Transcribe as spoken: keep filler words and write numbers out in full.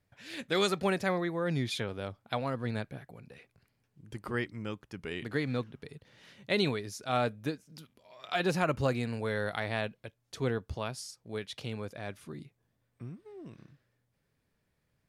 There was a point in time where we were a news show, though. I want to bring that back one day. The Great Milk Debate. The Great Milk Debate. Anyways, uh, th- th- I just had a plugin where I had a Twitter Plus, which came with ad-free. Mm.